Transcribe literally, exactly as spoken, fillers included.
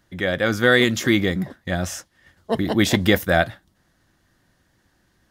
Good. That was very intriguing. Yes. We, we should gift that.